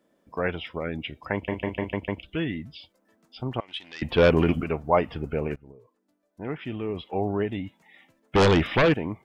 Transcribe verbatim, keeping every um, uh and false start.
greatest range of cranking speeds, sometimes you need to add a little bit of weight to the belly of the lure. Now if your lure is already barely floating,